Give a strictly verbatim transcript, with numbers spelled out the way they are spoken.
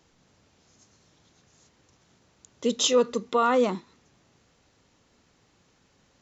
ты че тупая